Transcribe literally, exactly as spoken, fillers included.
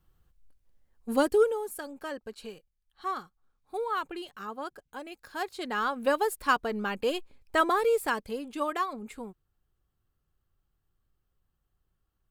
વધુનો સંકલ્પ છે, હા, હું આપણી આવક અને ખર્ચના વ્યવસ્થાપન માટે તમારી સાથે જોડાઉં છું.